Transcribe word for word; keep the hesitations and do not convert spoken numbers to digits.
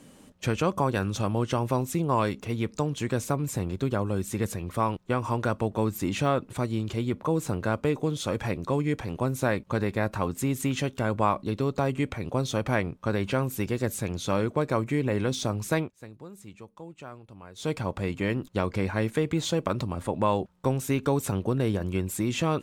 除咗個人財務狀況之外，企業東主嘅心情亦都有類似嘅情況。央行嘅報告指出，發現企業高層嘅悲觀水平高於平均值，佢哋嘅投資支出計劃亦都低於平均水平。佢哋將自己嘅情緒歸咎於利率上升、成本持續高漲同埋需求疲軟，尤其係非必需品同埋服務。公司高層管理人員指出，